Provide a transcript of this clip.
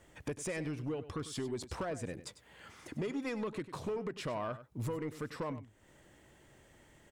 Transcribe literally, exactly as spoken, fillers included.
that Sanders will pursue as president. Maybe they look at Klobuchar voting for Trump